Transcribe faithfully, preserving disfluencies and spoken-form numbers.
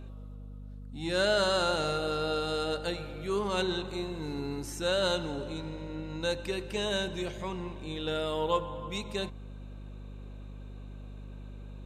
يا أيها الإنسان إنك كادح إلى ربك